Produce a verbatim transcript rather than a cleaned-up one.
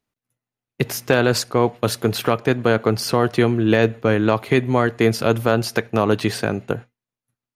Its telescope was constructed by a consortium led by Lockheed Martin's Advanced Technology Center.